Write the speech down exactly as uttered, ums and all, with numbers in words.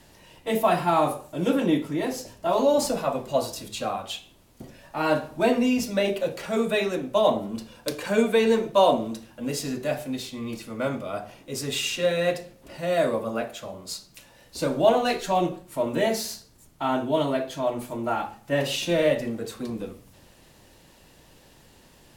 If I have another nucleus, that will also have a positive charge. And when these make a covalent bond, a covalent bond, and this is a definition you need to remember, is a shared pair of electrons. So one electron from this and one electron from that, they're shared in between them.